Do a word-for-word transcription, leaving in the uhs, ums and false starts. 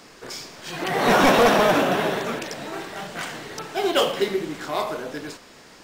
And they don't pay me to be confident, they just